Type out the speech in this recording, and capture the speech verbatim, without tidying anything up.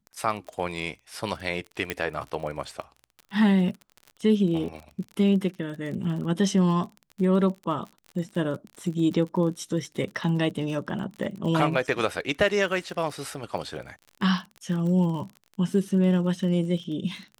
参考にその辺行ってみたいなと思いました。はい。ぜひ行ってみてください。まあ私もヨーロッパ、そしたら次旅行地として考えてみようかなって思い考まえす。てください。イタリアが一番おすすめかもしれない。あ、じゃあもうおすすめの場所にぜひ